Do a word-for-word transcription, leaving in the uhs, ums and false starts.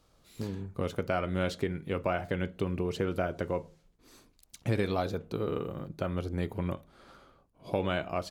Hmm. Koska täällä myöskin jopa ehkä nyt tuntuu siltä, että kun erilaiset tämmöiset niin kuin homeasiat